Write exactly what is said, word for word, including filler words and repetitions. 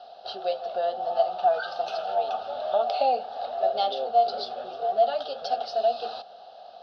You wet the bird and then that encourages them to breathe. Okay. But naturally they just breathe and they don't get ticks, they don't get